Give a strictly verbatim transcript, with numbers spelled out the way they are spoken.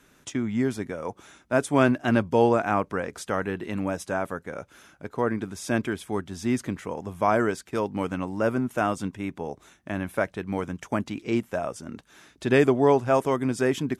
two years ago. That's when an Ebola outbreak started in West Africa. According to the Centers for Disease Control, the virus killed more than eleven thousand people and infected more than twenty-eight thousand. Today, the World Health Organization declared